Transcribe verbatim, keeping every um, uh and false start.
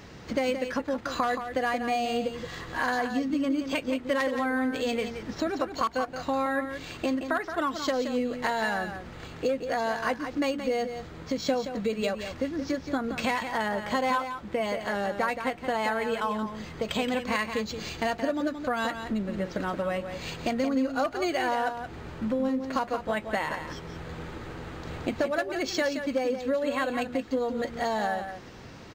Today, it's a couple of cards that I made uh, using a new technique that I learned, and it's sort of a pop-up card. And the first one I'll show you uh, is, uh, I just made this to show the video. This is just some cat, uh, cutout that, uh, die cuts that I already own that came in a package, and I put them on the front. Let me move this one out of the way. And then when you open it up, balloons pop up like that. And so what I'm going to show you today is really how to make this little uh,